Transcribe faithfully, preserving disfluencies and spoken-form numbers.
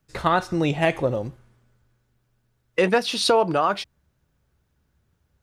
constantly heckling him. And that's just so obnoxious.